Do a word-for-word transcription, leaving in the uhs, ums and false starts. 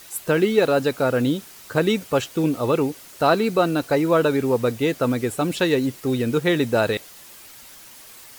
ಸ್ಥಳೀಯ ರಾಜಕಾರಣಿ ಖಲೀದ್ ಪಶ್ತೂನ್ ಅವರು ತಾಲಿಬಾನ್ನ ಕೈವಾಡವಿರುವ ಬಗ್ಗೆ ತಮಗೆ ಸಂಶಯ ಇತ್ತು ಎಂದು ಹೇಳಿದ್ದಾರೆ.